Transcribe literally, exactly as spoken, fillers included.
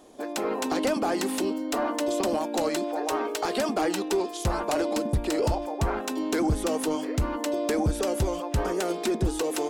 I can buy you food, someone call you. I can buy you go, somebody go take it off. They will suffer, they will suffer. I am to suffer.